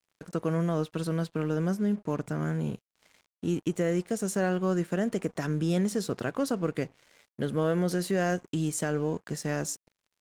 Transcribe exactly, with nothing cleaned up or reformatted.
con una o dos personas, pero lo demás no importa, man, y, y, y te dedicas a hacer algo diferente, que también esa es otra cosa, porque nos movemos de ciudad y salvo que seas